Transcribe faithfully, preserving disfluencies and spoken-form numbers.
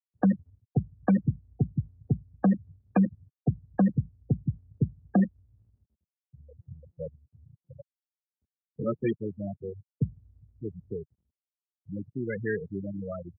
So let's say, for example, here's a shape. And you see right here, if you run the light,